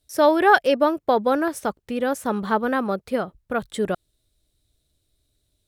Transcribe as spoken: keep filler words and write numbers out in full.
ସୌର ଏବଂ ପବନ ଶକ୍ତିର ସମ୍ଭାବନା ମଧ୍ୟ ପ୍ରଚୁର ।